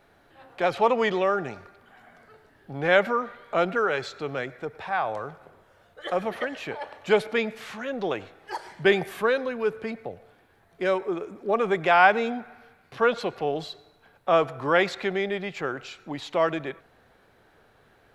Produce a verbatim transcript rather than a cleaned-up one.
Guys, what are we learning? Never underestimate the power of a friendship. Just being friendly, being friendly with people. You know, one of the guiding principles of Grace Community Church, we started it